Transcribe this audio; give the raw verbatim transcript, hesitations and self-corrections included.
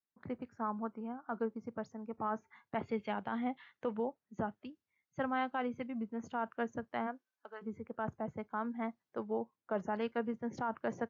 मुख्तलिफ इक़साम होती हैं। अगर किसी पर्सन के पास पैसे ज़्यादा हैं तो वो ज़ाती सरमायाकारी से भी बिज़नेस स्टार्ट कर सकता है। अगर किसी के पास पैसे कम हैं तो वो कर्जा लेकर बिज़नेस स्टार्ट कर सकता है।